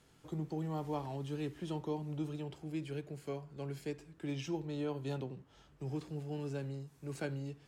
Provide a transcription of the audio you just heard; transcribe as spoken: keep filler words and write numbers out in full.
Que nous pourrions avoir à endurer plus encore, nous devrions trouver du réconfort dans le fait que les jours meilleurs viendront. Nous retrouverons nos amis, nos familles